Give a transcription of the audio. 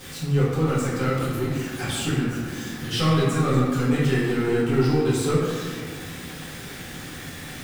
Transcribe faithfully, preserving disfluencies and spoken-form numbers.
qu'il n'y a pas dans le secteur privé, absolument. Richard le dit dans une chronique il y a deux jours de ça.